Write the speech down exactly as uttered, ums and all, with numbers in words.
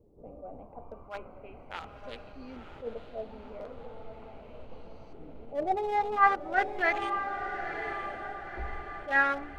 thing when they cut the white face off. So she used for the present year. And then I already have a blood study. Down.